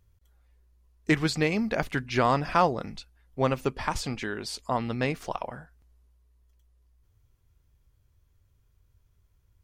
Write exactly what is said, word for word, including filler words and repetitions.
It was named after John Howland, one of the passengers on the Mayflower.